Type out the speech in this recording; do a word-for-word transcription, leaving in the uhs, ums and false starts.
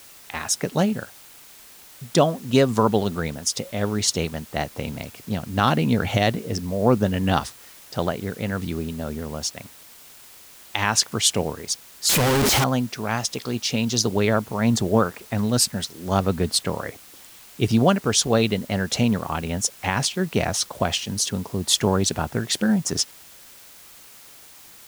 ask it later. Don't give verbal agreements to every statement that they make. You know, nodding your head is more than enough to let your interviewee know you're listening. Ask for stories. Storytelling drastically changes the way our brains work, and listeners love a good story. If you want to persuade and entertain your audience, ask your guests questions to include stories about their experiences.